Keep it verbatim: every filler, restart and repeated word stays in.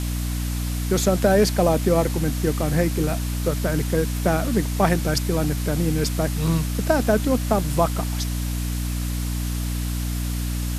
jossa on tämä eskalaatioargumentti, joka on Heikillä, tuota, eli tämä niin pahentaisi tilannetta ja niin edespäin. Mm. Ja tämä täytyy ottaa vakavasti.